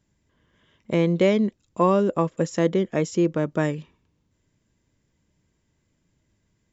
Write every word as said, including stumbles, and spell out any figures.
and then all of A sudden I say bye bye